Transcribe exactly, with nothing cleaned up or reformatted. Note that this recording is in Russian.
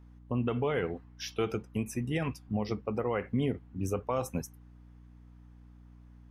Он добавил, что этот инцидент может подорвать мир, безопасность